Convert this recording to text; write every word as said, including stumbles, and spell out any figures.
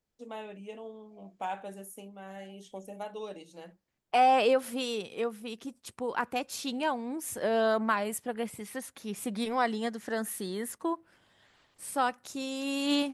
de maioria eram papas assim mais conservadores, né? É, eu vi, eu vi que, tipo, até tinha uns ah, mais progressistas que seguiam a linha do Francisco, só que